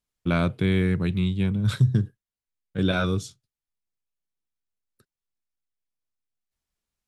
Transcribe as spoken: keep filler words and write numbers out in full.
Latte, vainilla, ¿no? Helados.